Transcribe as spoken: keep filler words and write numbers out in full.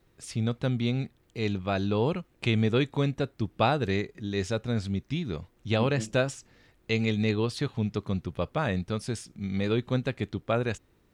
sino también el valor que me doy cuenta tu padre les ha transmitido. Y ahora uh-huh. estás en el negocio junto con tu papá. Entonces me doy cuenta que tu padre